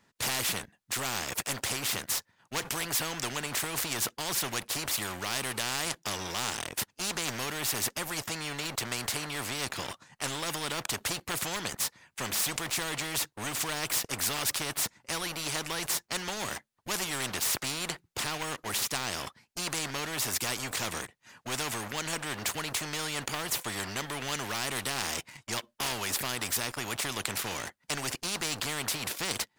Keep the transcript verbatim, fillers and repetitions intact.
Passion, drive, and patience. What brings home the winning trophy is also what keeps your ride or die alive. eBay Motors has everything you need to maintain your vehicle and level it up to peak performance. From superchargers, roof racks, exhaust kits, L E D headlights, and more. Whether you're into speed, power, or style, eBay Motors has got you covered. With over one hundred twenty-two million parts for your number one ride or die, you'll always find exactly what you're looking for. And with eBay Guaranteed Fit,